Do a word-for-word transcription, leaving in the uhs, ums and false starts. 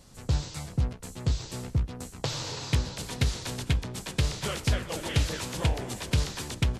The techno wave has grown.